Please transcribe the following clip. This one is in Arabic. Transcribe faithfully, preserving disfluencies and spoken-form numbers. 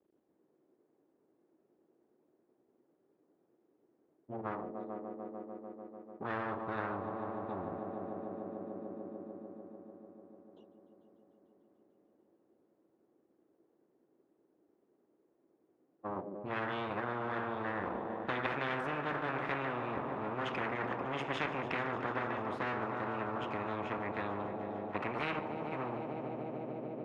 يعني هو ال طيب إحنا عايزين برضه نحل المشكلة ديّة مش بشكل كامل طبعًا، المساعد ممكن يحل المشكلة دي بشكل كامل، لكن إيه